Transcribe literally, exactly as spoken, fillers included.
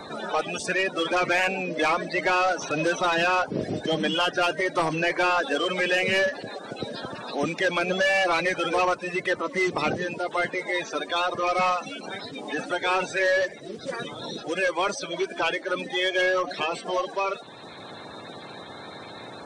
पद्मश्री दुर्गाबेन व्याम जी का संदेश आया जो मिलना चाहती, तो हमने कहा जरूर मिलेंगे। उनके मन में रानी दुर्गावती जी के प्रति भारतीय जनता पार्टी की सरकार द्वारा जिस प्रकार से पूरे वर्ष विविध कार्यक्रम किए गए और खास तौर पर